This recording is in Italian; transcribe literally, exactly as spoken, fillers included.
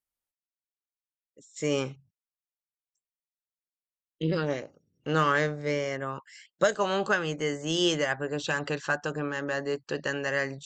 sì. Io è- no, è vero. Poi comunque mi desidera perché c'è anche il fatto che mi abbia detto di andare al